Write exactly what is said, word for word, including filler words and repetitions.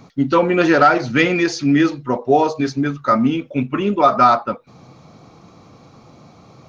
Então, Minas Gerais vem nesse mesmo propósito, nesse mesmo caminho, cumprindo a data